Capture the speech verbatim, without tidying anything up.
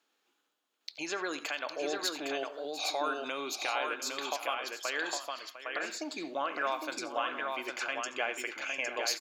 He's a really kind of old, really kind of old hard-nosed guy that's tough on his players. But I think you want your offensive line to be the kinds of guys that can handle